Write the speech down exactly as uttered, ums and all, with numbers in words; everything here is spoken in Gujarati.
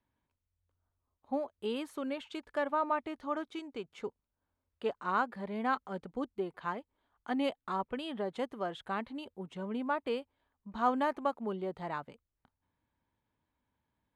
હું એ સુનિશ્ચિત કરવા માટે થોડો ચિંતિત છું કે આ ઘરેણાં અદ્ભુત દેખાય અને આપણી રજત વર્ષગાંઠની ઉજવણી માટે ભાવનાત્મક મૂલ્ય ધરાવે.